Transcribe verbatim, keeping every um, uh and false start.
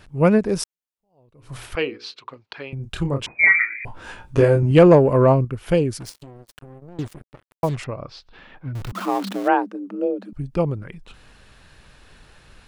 When it is the fault of a face to contain too much yellow, then yellow around the face is used to remove it by contrast and to cast the red and blue to predominate.